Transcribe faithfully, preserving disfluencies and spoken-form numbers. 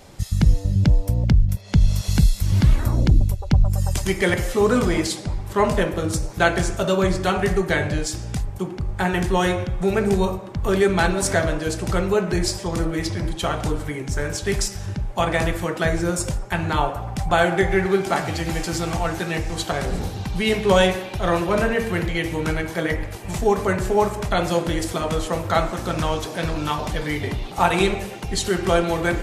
We collect floral waste from temples that is otherwise dumped into Ganges to, and employ women who were earlier manual scavengers to convert this floral waste into charcoal-free incense sticks, organic fertilizers, and now biodegradable packaging, which is an alternate to styrofoam. We employ around one hundred twenty-eight women and collect four point four tons of waste flowers from Kanpur, Kannauj and Unnao every day. Our aim is to employ more than